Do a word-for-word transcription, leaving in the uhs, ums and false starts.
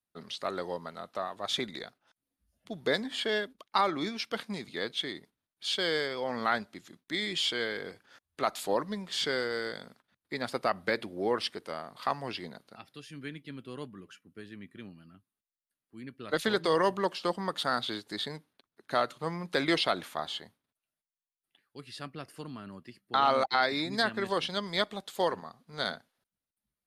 στα λεγόμενα, τα βασίλεια, που μπαίνει σε άλλου είδους παιχνίδια, έτσι. Σε online πι βι πι, σε platforming, σε... είναι αυτά τα bed wars και τα χαμός γίνεται. Αυτό συμβαίνει και με το Roblox που παίζει μικρή μου μένα. Που είναι platforming. Φίλε, το Roblox το έχουμε ξανασυζητήσει, είναι κατά τη γνώμη μου τελείως άλλη φάση. Όχι, σαν πλατφόρμα εννοώ ότι έχει πολλά. Αλλά είναι ακριβώς, είναι μια πλατφόρμα, ναι.